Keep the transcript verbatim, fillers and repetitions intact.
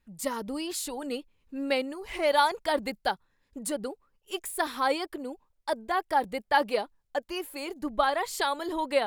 ਜਾਦੂਈ ਸ਼ੋਅ ਨੇ ਮੈਨੂੰ ਹੈਰਾਨ ਕਰ ਦਿੱਤਾ ਜਦੋਂ ਇੱਕ ਸਹਾਇਕ ਨੂੰ ਅੱਧਾ ਕਰ ਦਿੱਤਾ ਗਿਆ ਅਤੇ ਫਿਰ ਦੁਬਾਰਾ ਸ਼ਾਮਲ ਹੋ ਗਿਆ।